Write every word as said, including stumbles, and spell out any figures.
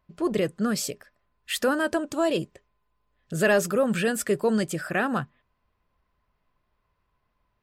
пудрят носик. Что она там творит? За разгром в женской комнате храма